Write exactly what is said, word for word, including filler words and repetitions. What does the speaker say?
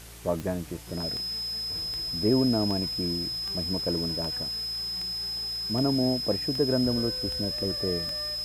వాగ్దానం చేస్తున్నారు. దేవుని నామానికి మహిమ కలుగును గాక. మనము పరిశుద్ధ గ్రంథంలో చూసినట్లయితే